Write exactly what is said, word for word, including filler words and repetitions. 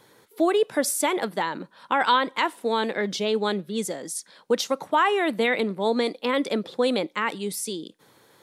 forty percent of them are on F one or J one visas, which require their enrollment and employment at U C.